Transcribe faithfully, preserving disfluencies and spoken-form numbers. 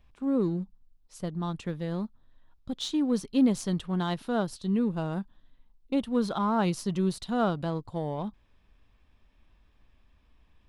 "True," said Montraville; "but she was innocent when I first knew her. It was I seduced her, Belcour."